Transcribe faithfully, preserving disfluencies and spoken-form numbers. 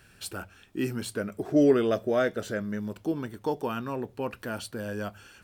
ihmisten huulilla kuin aikaisemmin, mutta kumminkin koko ajan ollut podcasteja ja